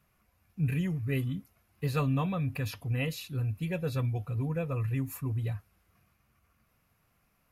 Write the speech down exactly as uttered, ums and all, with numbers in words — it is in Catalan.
Riu Vell és el nom amb què es coneix l'antiga desembocadura del riu Fluvià.